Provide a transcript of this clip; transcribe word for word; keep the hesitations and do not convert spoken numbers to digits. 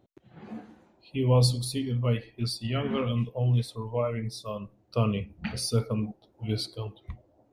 He was succeeded by his younger and only surviving son, Tony, the second Viscount.